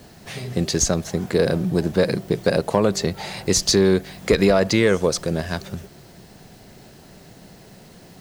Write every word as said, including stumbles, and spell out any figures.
into something um, with a bit, a bit better quality, is to get the idea of what's going to happen.